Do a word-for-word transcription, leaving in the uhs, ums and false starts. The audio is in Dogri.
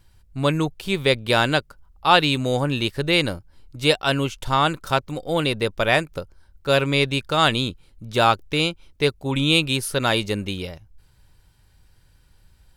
मनुक्खी वैज्ञानक हरि मोहन लिखदे न जे अनुश्ठान खत्म होने दे परैंत्त, करमें दी क्हानी जागतें ते कुड़ियें गी सनाई जंदी ऐ।